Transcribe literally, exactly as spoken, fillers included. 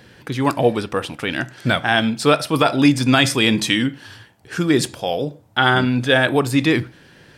because you weren't always a personal trainer. No. Um, so I suppose that leads nicely into who is Paul and uh, what does he do?